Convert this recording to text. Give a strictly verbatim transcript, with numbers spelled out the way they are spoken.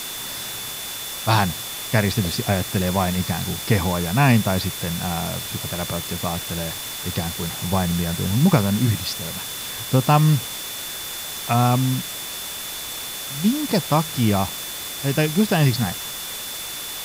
vähän kärjistetysti ajattelee vain ikään kuin kehoa ja näin, tai sitten ää, psykoterapeutti, joka ajattelee ikään kuin vain mielenterveyden. Mukaan yhdistelmä. Tota, ähm, minkä takia, tai kysytään ensiksi näin,